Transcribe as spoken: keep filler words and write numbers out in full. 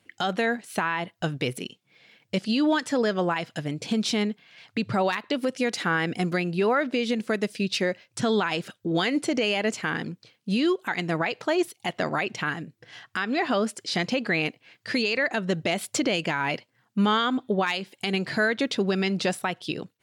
other side of busy. If you want to live a life of intention, be proactive with your time, and bring your vision for the future to life one today at a time, you are in the right place at the right time. I'm your host, Shante Grant, creator of the Best Today Guide, mom, wife, and encourager to women just like you.